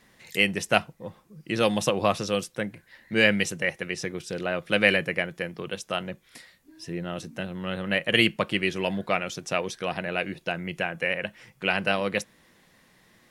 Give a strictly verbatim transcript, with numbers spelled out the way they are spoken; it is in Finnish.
entistä isommassa uhassa se on sitten myöhemmissä tehtävissä, kun siellä ei ole leveleitä käynyt entuudestaan, niin siinä on sitten semmoinen, semmoinen riippakivi sulla mukana, jos et saa uskalla hänellä yhtään mitään tehdä. Kyllähän tämä oikeasti